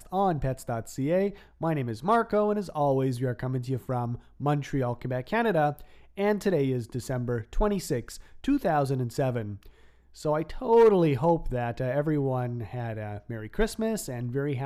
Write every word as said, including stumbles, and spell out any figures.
on pets dot c a. My name is Marco, and as always, we are coming to you from Montreal, Quebec, Canada, and today is December twenty-sixth, two thousand seven. So I totally hope that uh, everyone had a Merry Christmas and very happy